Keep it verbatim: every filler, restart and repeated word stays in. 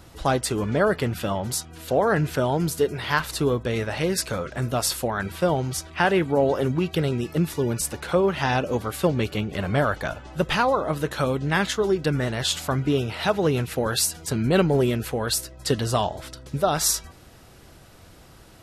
Applied to American films, foreign films didn't have to obey the Hays Code, and thus foreign films had a role in weakening the influence the code had over filmmaking in America. The power of the code naturally diminished from being heavily enforced to minimally enforced to dissolved. Thus,